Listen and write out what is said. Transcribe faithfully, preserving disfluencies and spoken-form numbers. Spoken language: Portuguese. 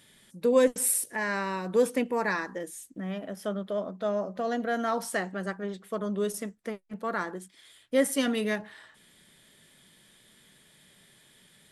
duas, uh, duas temporadas, né? Eu só não tô, tô, tô lembrando ao certo, mas acredito que foram duas temporadas. E assim, amiga,